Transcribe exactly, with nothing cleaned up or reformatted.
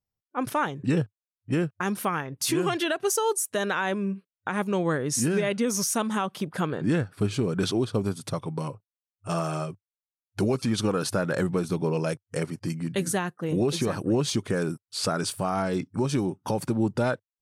I'm fine. Yeah. Yeah. I'm fine. two hundred yeah. episodes, then I'm, I have no worries. Yeah. The ideas will somehow keep coming. Yeah, for sure. There's always something to talk about. Uh, the one thing you just got to understand that everybody's not going to like everything you do. Exactly. Once, exactly. You're, once you can satisfy, once you're comfortable with that,